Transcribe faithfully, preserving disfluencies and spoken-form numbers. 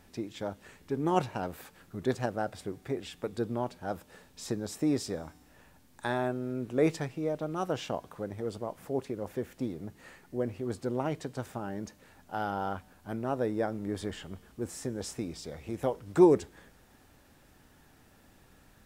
teacher did not have, who did have absolute pitch, but did not have synesthesia. And later he had another shock when he was about fourteen or fifteen, when he was delighted to find uh, another young musician with synesthesia. He thought, good,